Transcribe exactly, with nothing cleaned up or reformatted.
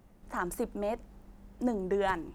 สามสิบเม็ดหนึ่งเดือน